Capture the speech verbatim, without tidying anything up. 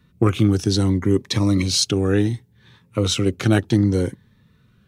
working with his own group, telling his story. I was sort of connecting the